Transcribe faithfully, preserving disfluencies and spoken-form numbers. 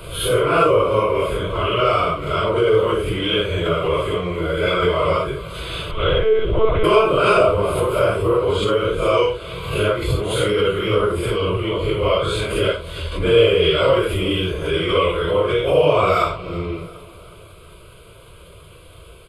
Senado de toda la población española, la copia de guardias civiles en la población llana de Barbate. Eh, por la que no abandonada por las fuerzas de seguridad posible del Estado, que ha visto cómo se ha venido reduciendo en los últimos tiempos la presencia de la Guardia Civil debido a los recortes o a la